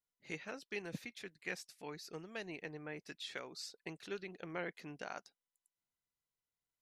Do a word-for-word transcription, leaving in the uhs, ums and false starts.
He has been a featured guest voice on many animated shows, including American Dad!